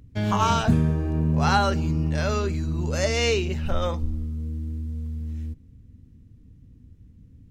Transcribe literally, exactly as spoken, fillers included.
Hot while you know you way home.